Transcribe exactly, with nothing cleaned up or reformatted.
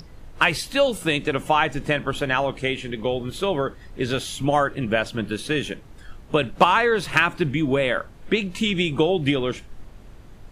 I still think that a five to ten percent allocation to gold and silver is a smart investment decision. But buyers have to beware. Big T V gold dealers